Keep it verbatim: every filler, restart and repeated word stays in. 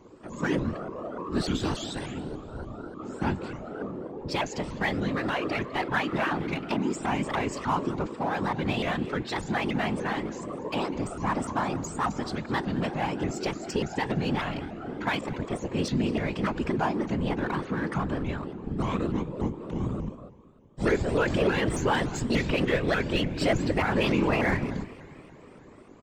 Friend, this is us saying thank you. Just a friendly reminder that right now get any size iced coffee before eleven a.m. for just ninety-nine cents. And this satisfying sausage McMuffin with egg is just two seventy-nine. Price and participation may vary, cannot be combined with any other offer or combo meal. Not in a book bun. With the Lucky Land slots, you can get lucky just about anywhere.